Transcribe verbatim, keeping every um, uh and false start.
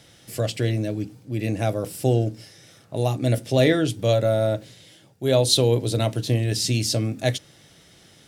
Frustrating that we, we didn't have our full allotment of players, but uh, we also, it was an opportunity to see some extra